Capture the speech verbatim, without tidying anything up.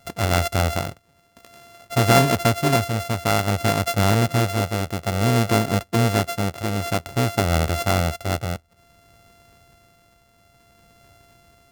Zudem ist das Zulassungsverfahren für Arzneimittel sowie die Genehmigung und Umsetzung klinischer Prüfungen beschleunigt worden.